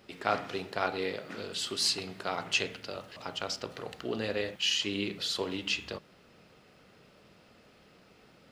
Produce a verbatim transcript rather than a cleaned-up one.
prin care susțin că acceptă această propunere și solicită